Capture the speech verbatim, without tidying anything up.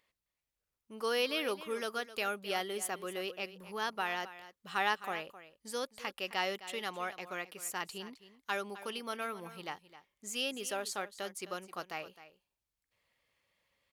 গোয়েলে ৰঘুৰ লগত তেওঁৰ বিয়ালৈ যাবলৈ এক ভুৱা বাৰাত ভাড়া কৰে য'ত থাকে গায়ত্ৰী নামৰ এগৰাকী স্বাধীন আৰু মুকলি মনৰ মহিলা যিয়ে নিজৰ চৰ্তত জীৱন কটায়।